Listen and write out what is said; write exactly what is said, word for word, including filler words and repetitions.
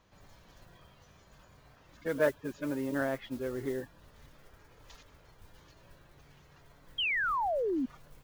Go back to some of the interactions over here.